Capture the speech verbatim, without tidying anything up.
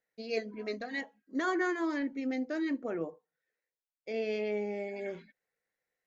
Y el pimentón, en- no, no, no, el pimentón en polvo. Eh,